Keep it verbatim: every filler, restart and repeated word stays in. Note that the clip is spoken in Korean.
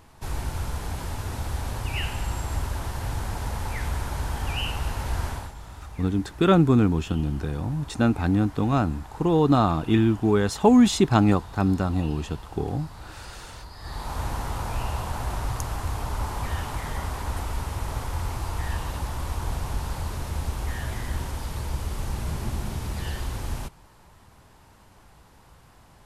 오늘 좀 특별한 분을 모셨는데요. 지난 반년 동안 코로나 십구의 서울시 방역 담당해 오셨고